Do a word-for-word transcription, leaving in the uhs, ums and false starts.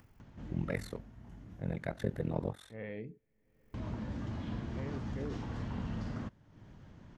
Un beso en el cachete, no dos. Okay. Okay, okay.